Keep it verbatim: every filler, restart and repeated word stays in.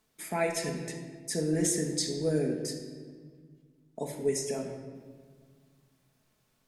frightened to listen to words of wisdom.